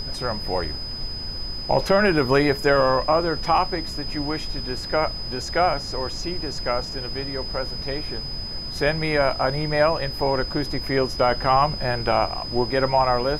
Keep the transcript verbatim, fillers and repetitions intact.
That's room for you. Alternatively, if there are other topics that you wish to discuss, discuss or see discussed in a video presentation, send me a, an email, info at acoustic fields dot com, and uh, we'll get them on our list.